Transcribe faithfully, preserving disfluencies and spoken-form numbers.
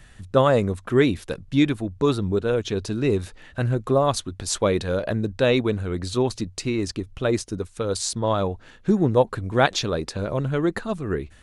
dying of grief that beautiful bosom would urge her to live, and her glass would persuade her, and the day when her exhausted tears give place to the first smile, who will not congratulate her on her recovery?